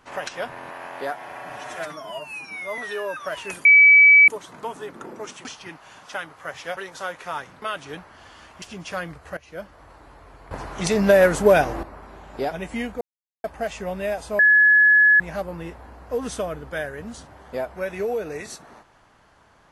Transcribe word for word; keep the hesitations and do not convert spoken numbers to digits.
pressure. Yeah. Just turn that off. As long as the oil pressure is above the combustion chamber pressure, everything's okay. Imagine combustion chamber pressure is in there as well. Yeah. And if you've got pressure on the outside and you have on the other side of the bearings, yeah, where the oil is,